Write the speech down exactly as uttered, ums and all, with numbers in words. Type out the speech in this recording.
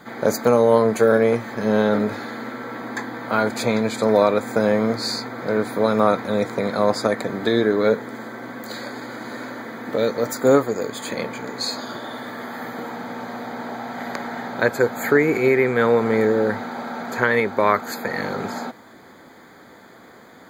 It's been a long journey, and I've changed a lot of things. There's really not anything else I can do to it. But let's go over those changes. I took three eighty millimeter tiny box fans